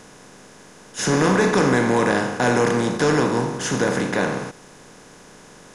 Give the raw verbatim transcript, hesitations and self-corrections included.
Su nombre conmemora al ornitólogo sudafricano.